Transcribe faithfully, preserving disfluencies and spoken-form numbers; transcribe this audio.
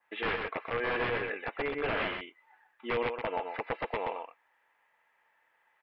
じゅうとかそういうレベルでひゃくにんぐらいヨーロッパのそこそこの